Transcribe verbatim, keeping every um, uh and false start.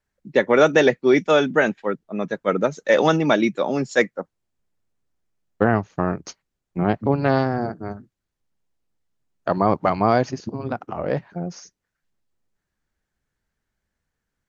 ¿Te acuerdas del escudito del Brentford o no te acuerdas? Es un animalito, un insecto. Brentford. No es una. Vamos, a- vamos a ver si son las abejas.